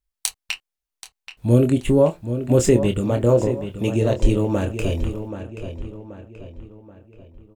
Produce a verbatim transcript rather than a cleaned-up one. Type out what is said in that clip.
Mon gi chuo mosebedo madongo nigi ratiro mar kendo.